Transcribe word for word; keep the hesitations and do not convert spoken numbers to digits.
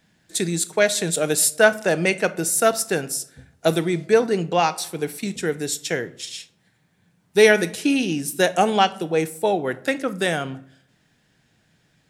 to these questions are the stuff that make up the substance of the rebuilding blocks for the future of this church. They are the keys that unlock the way forward. Think of them